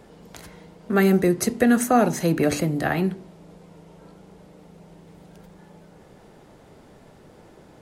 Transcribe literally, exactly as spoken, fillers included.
Mae yn byw tipyn o ffordd heibio Llundain.